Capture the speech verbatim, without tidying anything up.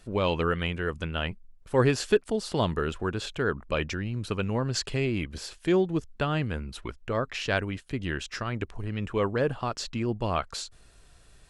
well the remainder of the night, for his fitful slumbers were disturbed by dreams of enormous caves filled with diamonds, with dark shadowy figures trying to put him into a red-hot steel box.